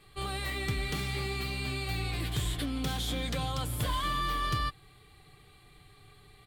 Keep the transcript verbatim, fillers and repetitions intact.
Наши голоса.